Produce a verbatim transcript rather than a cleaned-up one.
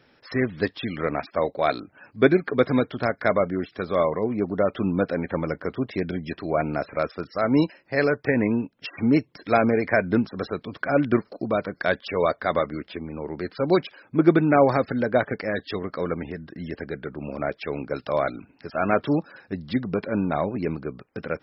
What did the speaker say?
ሴቭ ዘ ቺልድረን አስታውቋል። በድርቅ በተመቱት አካባቢዎች ተዘዋውረው የጉዳቱን መጠን የተመለከቱት የድርጅቱ ዋና ስራ አስፈጻሚ ሄለ ቴኒንግ ሽሚት ለአሜሪካ ድምጽ በሰጡት ቃል ድርቁ ባጠቃቸው አካባቢዎች የሚኖሩ ቤተሰቦች ምግብና ውሃ ፍለጋ ከቀያቸው ርቀው ለመሄድ እየተገደዱ መሆናቸውን ገልጠዋል። ሕፃናቱ እጅግ በጠናው የምግብ እጥረት